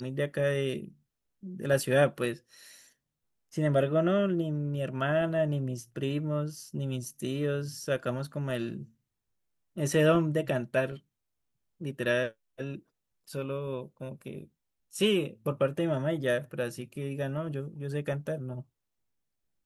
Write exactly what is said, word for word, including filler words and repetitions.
muy de acá de, de la ciudad, pues. Sin embargo, no, ni mi hermana, ni mis primos, ni mis tíos sacamos como el, ese don de cantar, literal, solo como que, sí, por parte de mi mamá y ya, pero así que diga, no, yo, yo sé cantar, no.